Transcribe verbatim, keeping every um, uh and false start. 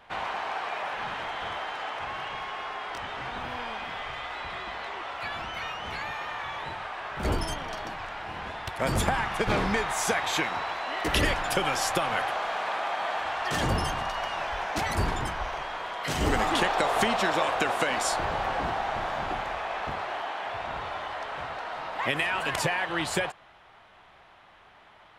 Attack to the midsection. Kick to the stomach. We're gonna kick the features off their face. And now the tag resets.